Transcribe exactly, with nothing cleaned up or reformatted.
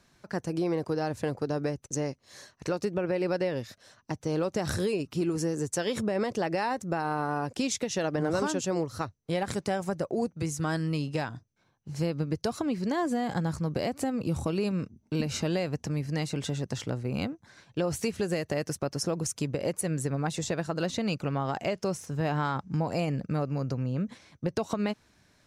את תגיעי מנקודה א' לנקודה ב', זה, את לא תתבלבלי בדרך, את לא תאחרי, כאילו זה, זה צריך באמת לגעת בקישקע של הבן אדם שיושב מולך. יהיה לך יותר ודאות בזמן נהיגה. ובתוך המבנה הזה אנחנו בעצם יכולים לשלב את המבנה של ששת השלבים, להוסיף לזה את האתוס, פאתוס, לוגוס, כי בעצם זה ממש יושב אחד על השני, כלומר האתוס והמוען מאוד מאוד דומים, בתוך המ...